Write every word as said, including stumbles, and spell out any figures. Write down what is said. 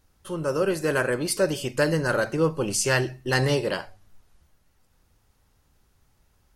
Fundadores de la revista digital de narrativa policial La Negra.